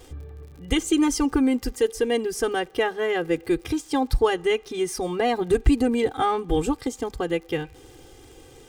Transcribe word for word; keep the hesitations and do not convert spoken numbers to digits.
Destination commune toute cette semaine, nous sommes à Carhaix avec Christian Troadec qui est son maire depuis deux mille un. Bonjour Christian Troadec.